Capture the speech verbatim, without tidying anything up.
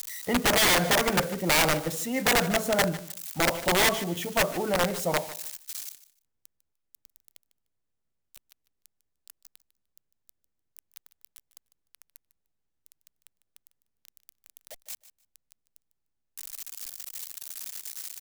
انت بقى انت راجل لفيت العالم، بس ايه بلد مثلا ما رحتهاش وبتشوفها تقول انا نفسي اروح؟